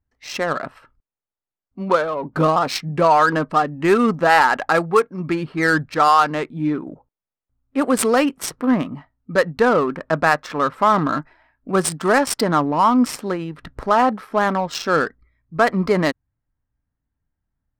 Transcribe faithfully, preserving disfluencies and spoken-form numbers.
Sheriff. Well, gosh darn, if I do that, I wouldn't be here jawing at you. It was late spring, but Dode, a bachelor farmer, was dressed in a long-sleeved plaid flannel shirt, buttoned in a